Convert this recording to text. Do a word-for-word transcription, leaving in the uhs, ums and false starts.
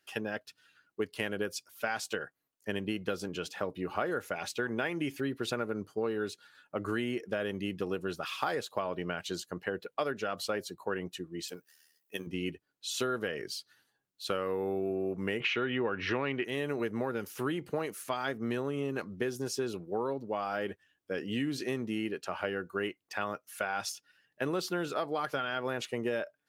connect with candidates faster. And Indeed doesn't just help you hire faster. ninety-three percent of employers agree that Indeed delivers the highest quality matches compared to other job sites, according to recent Indeed surveys. So make sure you are joined in with more than three point five million businesses worldwide that use Indeed to hire great talent fast. And listeners of Locked On Avalanche can get